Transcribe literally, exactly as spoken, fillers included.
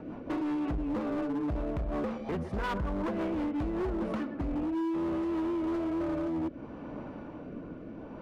It's not the way it used to be.